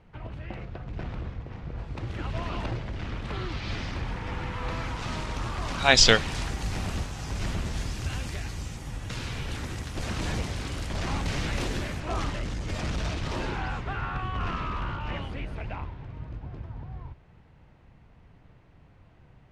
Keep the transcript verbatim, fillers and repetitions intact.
Hi, sir.